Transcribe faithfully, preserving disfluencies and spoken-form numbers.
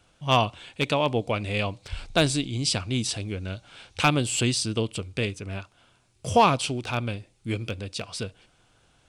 啊，诶，跟我没关系哦。但是影响力成员呢，他们随时都准备怎么样跨出他们原本的角色。